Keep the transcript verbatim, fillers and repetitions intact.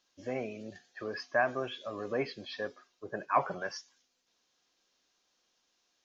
Zane to establish a relationship with an alchemist.